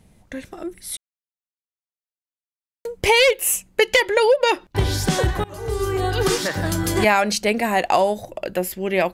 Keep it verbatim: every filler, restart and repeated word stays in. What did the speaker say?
Guckt euch mal an, wie süß. Pilz mit der Blume. Ja, und ich denke halt auch, das wurde ja auch